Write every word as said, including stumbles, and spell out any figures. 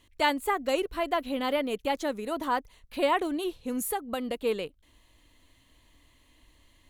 त्यांचा गैरफायदा घेणाऱ्या नेत्याच्या विरोधात खेळाडूंनी हिंसक बंड केले.